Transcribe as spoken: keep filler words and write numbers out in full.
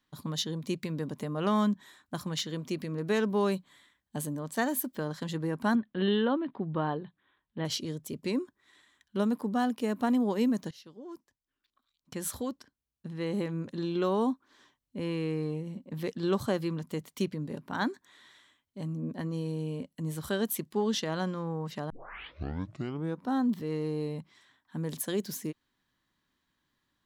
אנחנו משאירים טיפים בבתי מלון, אנחנו משאירים טיפים לבלבוי, אז אני רוצה לספר לכם שביפן לא מקובל להשאיר טיפים, לא מקובל כי היפנים רואים את השירות כזכות, והם לא, ולא חייבים לתת טיפים ביפן. אני, אני, אני זוכרת סיפור שהיה לנו, שהיה לנו ביפן, והמלצרית עושה,